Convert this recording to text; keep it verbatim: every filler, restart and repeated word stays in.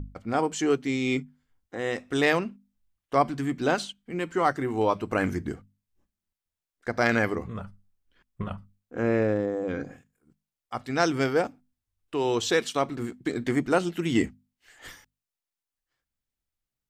Από την άποψη ότι ε, πλέον το Apple τι βι Plus είναι πιο ακριβό από το Prime Video. Κατά ένα ευρώ. Να. Να. Ε, απ' την άλλη βέβαια το search στο Apple τι βι Plus λειτουργεί.